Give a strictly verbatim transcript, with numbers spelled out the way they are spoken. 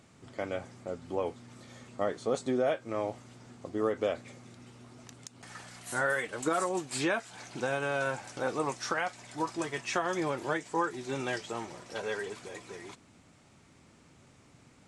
kind of that'd blow. Alright, so let's do that and I'll, I'll be right back. Alright, I've got old Jeff. That uh, that little trap worked like a charm. He went right for it. He's in there somewhere. Ah, there he is back there.